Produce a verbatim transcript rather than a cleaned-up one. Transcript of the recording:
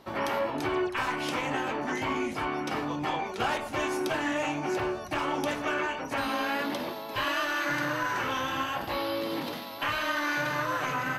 I cannot breathe among lifeless things. Down with my time. Ah, ah.